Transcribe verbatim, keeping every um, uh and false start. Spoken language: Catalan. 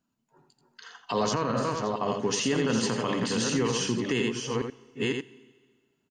Aleshores, el quocient d'encefalització s'obté sobre E